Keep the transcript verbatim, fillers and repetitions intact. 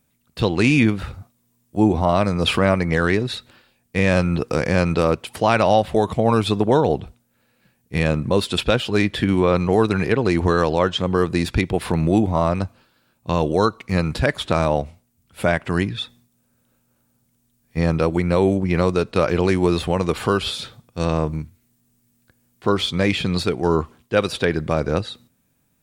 to leave Wuhan and the surrounding areas and and uh, fly to all four corners of the world, and most especially to uh, northern Italy, where a large number of these people from Wuhan uh, work in textile factories. And uh, we know, you know, that uh, Italy was one of the first um, first nations that were devastated by this.